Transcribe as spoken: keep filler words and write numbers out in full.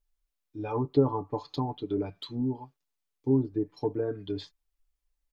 La hauteur importante de la tour pose des problèmes de style.